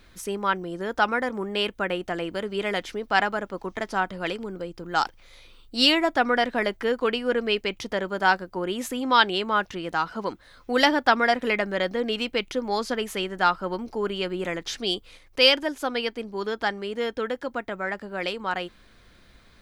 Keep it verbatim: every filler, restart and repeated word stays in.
சீமான் மீது தமிழர் முன்னேற்படை தலைவர் வீரலட்சுமி பரபரப்பு குற்றச்சாட்டுகளை முன்வைத்துள்ளார். ஈழத் தமிழர்களுக்கு குடியுரிமை பெற்றுத் தருவதாக கூறி சீமான் ஏமாற்றியதாகவும் உலகத் தமிழர்களிடமிருந்து நிதி பெற்று மோசடி செய்ததாகவும் கூறிய வீரலட்சுமி தேர்தல் சமயத்தின் போது தன் மீது தொடுக்கப்பட்ட வழக்குகளை மறை